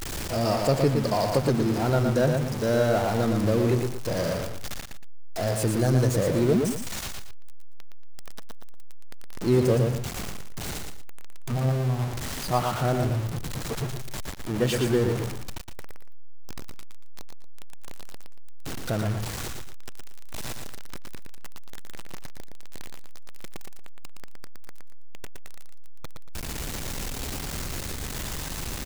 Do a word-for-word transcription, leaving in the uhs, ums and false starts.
اعتقد اعتقد العلم ده ده علم دولة فنلندا تقريبا. ايه طيب؟ اه صح علم مجاش في بالي. تمام.